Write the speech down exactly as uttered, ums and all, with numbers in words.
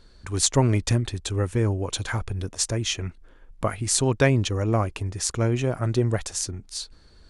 was strongly tempted to reveal what had happened at the station, but he saw danger alike in disclosure and in reticence.